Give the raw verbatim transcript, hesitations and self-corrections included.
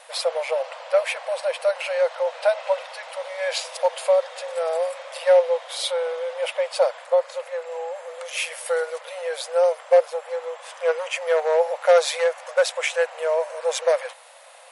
samorządu. Dał się poznać także jako ten polityk, który jest otwarty na dialog z mieszkańcami. Bardzo wielu ludzi w Lublinie zna, bardzo wielu ludzi miało okazję bezpośrednio rozmawiać.